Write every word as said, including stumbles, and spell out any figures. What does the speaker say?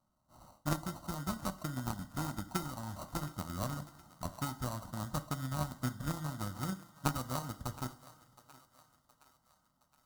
Le secteur d'intercommunalité et de cohérence territoriale, la coopération intercommunale est bien engagée, et d'abord le préfet